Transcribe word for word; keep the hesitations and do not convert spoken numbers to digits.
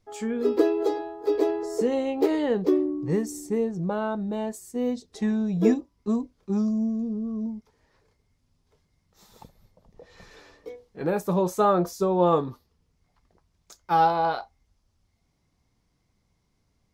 true. Singing, this is my message to you. And that's the whole song. So, um, uh,